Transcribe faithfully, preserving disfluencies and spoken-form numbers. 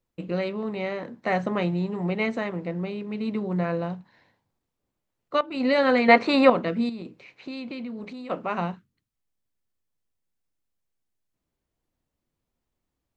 เด็กอะไรพวกเนี้ยแต่สมัยนี้หนูไม่แน่ใจเหมือนกันไม่ไม่ได้ดูนานแล้วก็มีเรื่องอะไรนะที่หยดอะพี่พี่ได้ดูที่หยดปะคะ